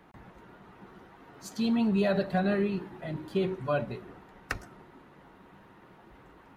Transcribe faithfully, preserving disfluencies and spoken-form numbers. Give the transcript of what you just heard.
Steaming via the Canary and Cape Verde.